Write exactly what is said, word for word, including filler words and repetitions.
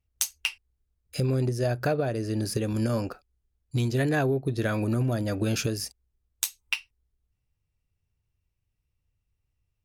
Emondi za Kabare zinuzire munonga. Ningira nahabw'okugira ngu n'omwanya gw'enshozi.